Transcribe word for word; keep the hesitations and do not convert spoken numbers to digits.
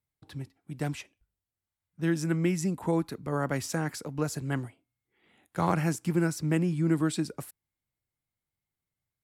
ultimate redemption. There's an amazing quote by Rabbi Sachs of blessed memory. God has given us many universes of